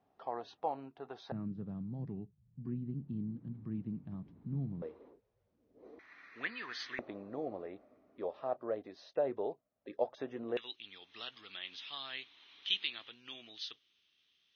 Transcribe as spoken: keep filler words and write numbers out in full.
correspond to the sounds of our model, breathing in and breathing out normally. When you are sleeping normally, your heart rate is stable, the oxygen level in your blood remains high, keeping up a normal supply.